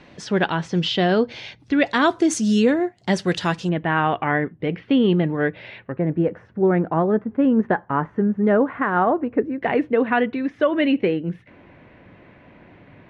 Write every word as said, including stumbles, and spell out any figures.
sort of awesome show. Throughout this year, as we're talking about our big theme, and we're we're going to be exploring all of the things that awesomes know how, because you guys know how to do so many things.